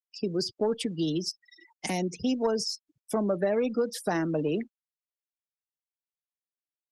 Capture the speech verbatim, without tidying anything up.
he was Portuguese, and he was from a very good family.